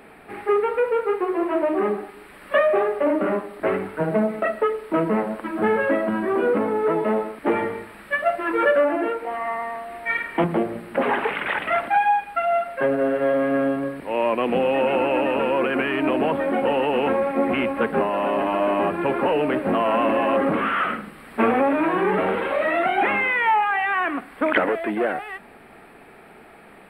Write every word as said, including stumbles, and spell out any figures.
Con amore meno mosso, pizzicato come sta. Here I am! Start with the yes.